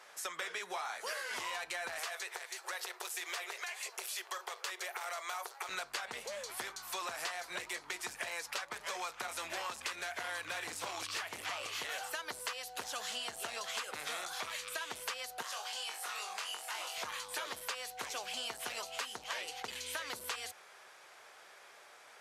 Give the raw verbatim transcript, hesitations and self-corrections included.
some baby wise. Yeah, I gotta have it. Ratchet pussy magnet. If she burp a baby out her mouth, I'm the pappy. Vip full of half naked bitches, ass clapping. Throw a thousand ones in the air, now these hoes jacking. Yeah. Simon says, put your hands on your hips. Mm-hmm. Simon says, put your hands on your knees. Simon says, put your hands on your feet. Simon says.